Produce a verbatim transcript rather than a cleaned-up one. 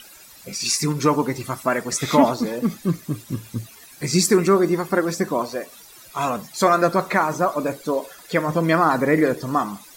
esiste un gioco che ti fa fare queste cose? Esiste un gioco che ti fa fare queste cose? Allora, sono andato a casa, ho detto, ho chiamato mia madre e gli ho detto: mamma,